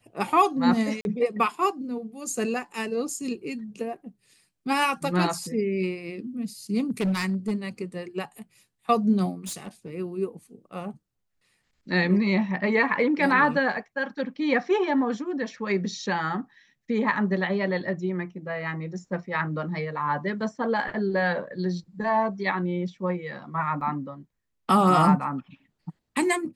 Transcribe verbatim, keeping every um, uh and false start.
حضن ما في بيبقى حضن وبوسة، لا بص الإيد لا. ما ما أعتقدش. في مش يمكن عندنا كده، لا حضن ومش عارفة إيه ويقفوا اه. آه، منيح. هي يمكن أيوه. عادة أكثر تركية، في هي موجودة شوي بالشام، فيها عند العيلة القديمة كده، يعني لسه في عندهم هي العادة، بس هلا ال- الجداد يعني شوي ما عاد عندهم ما اه عاد عندهم أنا